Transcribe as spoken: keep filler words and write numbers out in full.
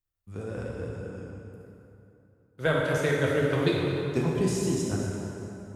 Vem kan segla förutom vind? Det var precis den.